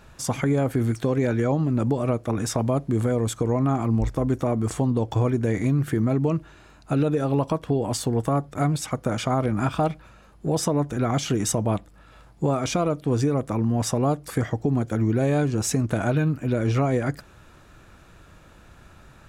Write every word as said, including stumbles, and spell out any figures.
صحية في فيكتوريا اليوم أن بؤرة الإصابات بفيروس كورونا المرتبطة بفندق هوليداي إن في ملبون الذي أغلقته السلطات أمس حتى إشعار آخر وصلت إلى عشر إصابات. وأشارت وزيرة المواصلات في حكومة الولاية جاسينتا ألين إلى إجراء أكثر